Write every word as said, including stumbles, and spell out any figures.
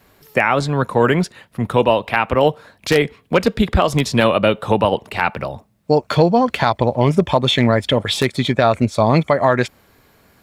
thousand recordings from Cobalt Capital. Jay, what do Peak Pals need to know about Cobalt Capital? Well, Cobalt Capital owns the publishing rights to over sixty-two thousand songs by artists